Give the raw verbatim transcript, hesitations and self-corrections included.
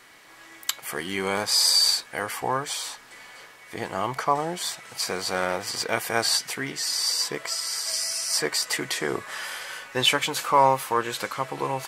for U S Air Force Vietnam colors. It says uh, this is F S three six six two two. The instructions call for just a couple little